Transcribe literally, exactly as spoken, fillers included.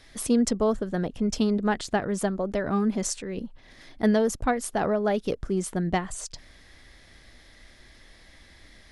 It seemed to both of them it contained much that resembled their own history, and those parts that were like it pleased them best.